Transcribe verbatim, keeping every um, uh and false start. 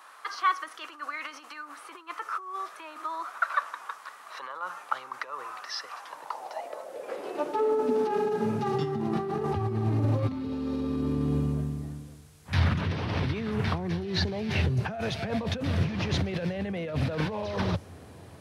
A chance of escaping the weird as you do, sitting at the cool table. Fenella, I am going to sit at the cool table. You are an hallucination. Harris Pemberton, you just made an enemy of the wrong...